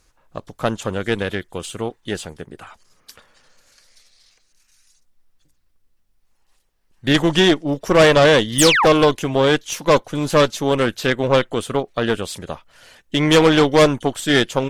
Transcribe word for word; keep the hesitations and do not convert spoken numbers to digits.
북한 전역에 내릴 것으로 예상됩니다. 미국이 우크라이나에 이억 달러 규모의 추가 군사 지원을 제공할 것으로 알려졌습니다. 익명을 요구한 복수의 정